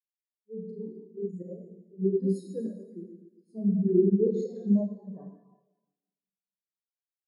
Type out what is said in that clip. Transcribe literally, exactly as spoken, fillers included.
Le dos, les ailes et le dessus de la queue sont bleus légèrement verdâtres.